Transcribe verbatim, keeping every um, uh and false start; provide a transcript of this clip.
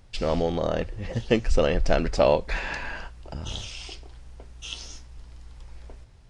No, I'm online because I don't have time to talk. Uh,